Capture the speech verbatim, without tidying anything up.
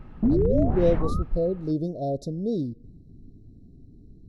A new will was prepared, leaving all to me.